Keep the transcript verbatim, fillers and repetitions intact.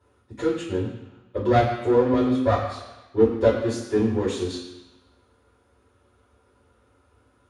The coachman, a black form on his box, whipped up his thin horses.